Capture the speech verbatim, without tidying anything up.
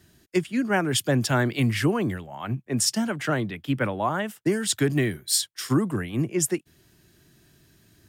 If you'd rather spend time enjoying your lawn instead of trying to keep it alive, there's good news. TruGreen is the